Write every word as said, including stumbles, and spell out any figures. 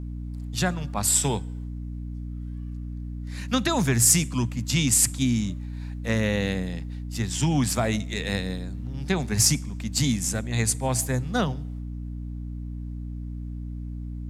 Já não passou? Não tem um versículo que diz que é, Jesus vai... É, não tem um versículo que diz? A minha resposta é não.